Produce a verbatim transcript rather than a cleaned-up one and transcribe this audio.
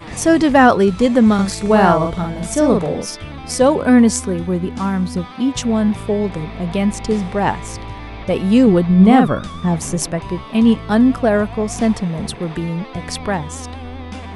So devoutly did the monks dwell upon the syllables, so earnestly were the arms of each one folded against his breast, that you would never have suspected any unclerical sentiments were being expressed.